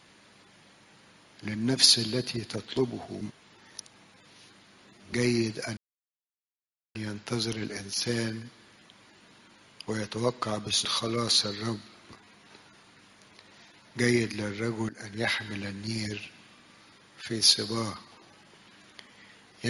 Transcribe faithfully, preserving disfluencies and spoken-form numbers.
للنفس التي تطلبه. جيد أن ينتظر الإنسان ويتوقع بخلاص الرب. جيد للرجل أن يحمل النير في صباه.